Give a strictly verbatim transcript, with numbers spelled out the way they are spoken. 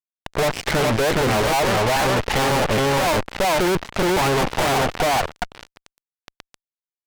Let's turn back and allow around the panel itself to its final final thought.